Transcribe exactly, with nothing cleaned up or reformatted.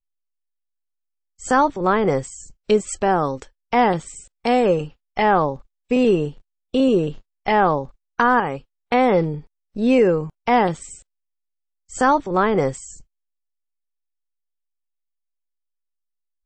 Salvelinus is spelled S A L V E L I N U S. Salvelinus.